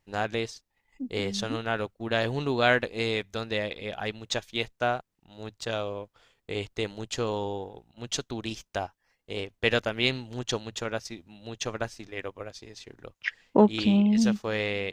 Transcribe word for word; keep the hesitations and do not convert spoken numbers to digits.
nacionales, eh, son Ujú. una locura. Es un lugar eh, donde eh, hay mucha fiesta, mucho, este, mucho, mucho turista, eh, pero también mucho, mucho, brasi- mucho brasilero, por así decirlo. Ok. Y esa fue,